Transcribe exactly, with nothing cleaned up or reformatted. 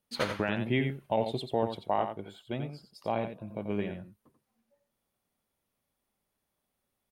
of Grandview also supports a park with swings, slide and pavilion.